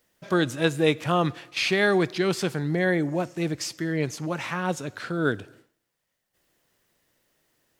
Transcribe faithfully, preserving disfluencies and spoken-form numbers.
Shepherds, as they come, share with Joseph and Mary what they've experienced, what has occurred.